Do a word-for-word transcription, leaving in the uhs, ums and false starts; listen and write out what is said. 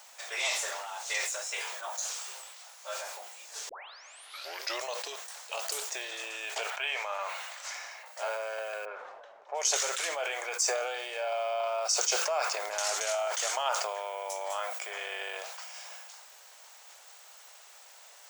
Devi essere una terza serie, no? Vabbè, convinto. Buongiorno a, tu- a tutti per prima. Eh, forse per prima ringrazierei la società che mi aveva chiamato anche